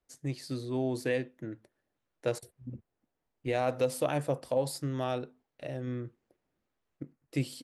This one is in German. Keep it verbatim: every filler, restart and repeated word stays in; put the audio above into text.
ist nicht so selten, dass, ja, dass du einfach draußen mal ähm, dich